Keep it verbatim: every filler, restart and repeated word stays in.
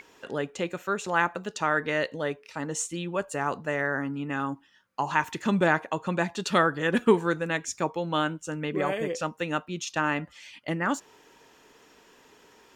like take a first lap at the Target, like kind of see what's out there. And, you know, I'll have to come back. I'll come back to Target over the next couple months and maybe right. I'll pick something up each time. And now